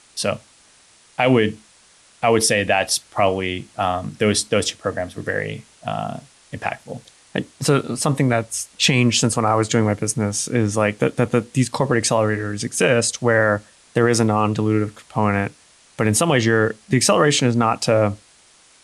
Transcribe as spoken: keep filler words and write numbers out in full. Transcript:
So I would I would say that's probably um, those those two programs were very uh, impactful. So something that's changed since when I was doing my business is like that, that the, these corporate accelerators exist where there is a non-dilutive component, but in some ways you're, the acceleration is not to